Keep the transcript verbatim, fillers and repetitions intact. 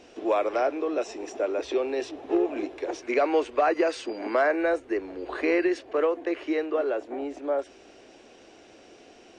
Guardando las instalaciones públicas, digamos vallas humanas de mujeres protegiendo a las mismas.